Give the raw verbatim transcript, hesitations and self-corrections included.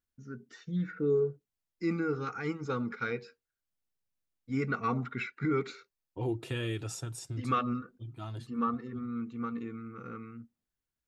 diese tiefe innere Einsamkeit jeden Abend gespürt, Okay, das ist jetzt ein die Thema, man, gar nicht. die man eben, die man eben ähm,